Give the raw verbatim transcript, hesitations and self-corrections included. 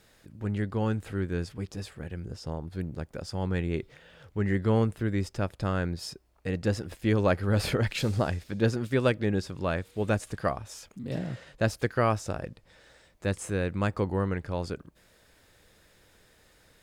when you're going through this, we just read him the Psalms, when, like that Psalm eighty-eight, when you're going through these tough times and it doesn't feel like resurrection life, it doesn't feel like newness of life, well, that's the cross. Yeah. That's the cross side. That's the, Michael Gorman calls it